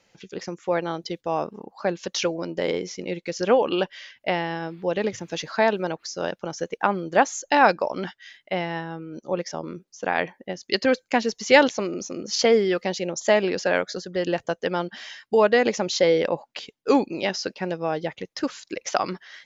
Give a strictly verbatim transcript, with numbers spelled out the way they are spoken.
liksom får en annan typ av självförtroende i sin yrkesroll, eh, både liksom för sig själv men också på något sätt i andras ögon. Eh, och liksom sådär, jag tror kanske speciellt som, som tjej och kanske inom sälj och sådär också, så blir det lätt att är man både liksom tjej och ung så kan det vara jäkligt tufft liksom